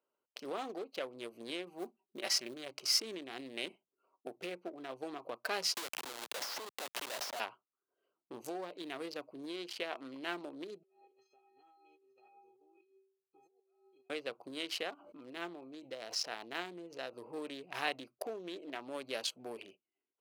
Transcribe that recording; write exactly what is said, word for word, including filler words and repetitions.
Kiwango cha unyevunyevu ni asilimia tisini na nne. Upepo unavuma kwa kasi ya kilomita sita kila saa. Mvua inaweza kunyesha mnamo mida inaweza kunyesha mnamo mida ya saa nane za dhuhuri hadi kumi na moja asubuhi.